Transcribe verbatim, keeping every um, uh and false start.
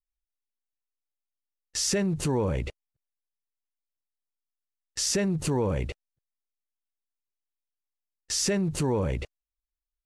Synthroid. Synthroid. Synthroid.